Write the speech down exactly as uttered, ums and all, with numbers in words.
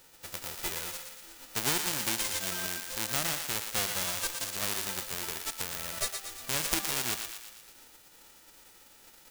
difficulty is the way being a beast is unique. So he's not actually a full boss, which is why he doesn't get very good experience. He has the ability of